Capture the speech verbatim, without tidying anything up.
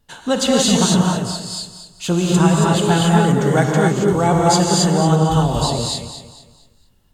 Let's hear some highlights. Shalit Hyde is founder and director of Parabola Salon Policies.